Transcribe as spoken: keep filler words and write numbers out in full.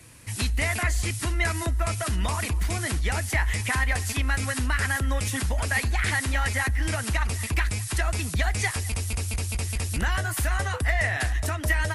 이때다 싶으면 묶었던 머리 푸는 여자 가렸지만 웬만한 노출보다 야한 여자 그런 감각적인 여자 나는 선어해 점잖아